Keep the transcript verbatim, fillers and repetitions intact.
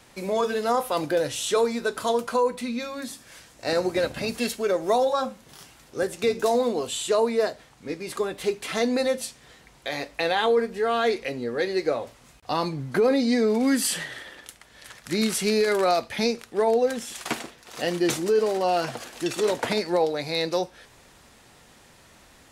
More than enough. I'm going to show you the color code to use, and we're going to paint this with a roller. Let's get going. We'll show you. Maybe it's going to take ten minutes, an hour to dry, and you're ready to go. I'm going to use these here uh, paint rollers and this little uh, this little paint roller handle.